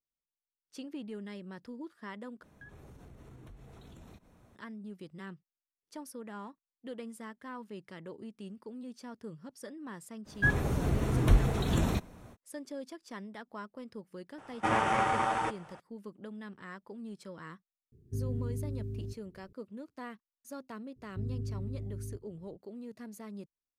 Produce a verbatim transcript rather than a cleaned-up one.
Chính vì điều này mà thu hút khá đông ăn như Việt Nam. Trong số đó, được đánh giá cao về cả độ uy tín cũng như trao thưởng hấp dẫn mà Xanh Chín. Sân chơi chắc chắn đã quá quen thuộc với các tay chơi cá cược tiền thật khu vực Đông Nam Á cũng như châu Á. Dù mới gia nhập thị trường cá cược nước ta, do tám mươi tám nhanh chóng nhận được sự ủng hộ cũng như tham gia nhiệt